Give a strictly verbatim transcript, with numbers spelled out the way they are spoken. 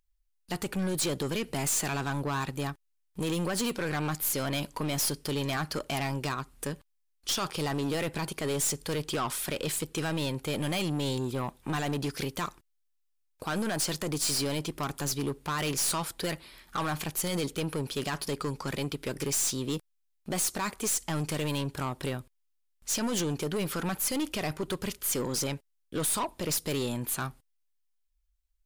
La tecnologia dovrebbe essere all'avanguardia. Nei linguaggi di programmazione, come ha sottolineato Eran Gat, ciò che la migliore pratica del settore ti offre effettivamente non è il meglio, ma la mediocrità. Quando una certa decisione ti porta a sviluppare il software a una frazione del tempo impiegato dai concorrenti più aggressivi, best practice è un termine improprio. Siamo giunti a due informazioni che reputo preziose. Lo so per esperienza.